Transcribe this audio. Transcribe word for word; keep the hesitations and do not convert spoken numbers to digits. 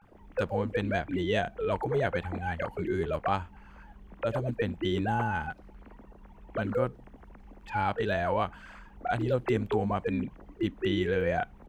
แต่พอมันเป็นแบบนี้อะเราก็ไม่อยากไปทำงานกับคนอื่นแล้วเปล่าแล้วถ้ามันเป็นปีหน้ามันก็ช้าไปแล้วอะอันนี้เราเตรียมตัวมาเป็นปีๆเลยอะ